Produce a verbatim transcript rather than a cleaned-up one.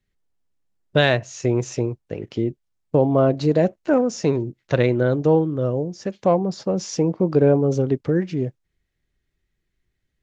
É, sim, sim, tem que tomar diretão, assim, treinando ou não, você toma suas cinco gramas ali por dia.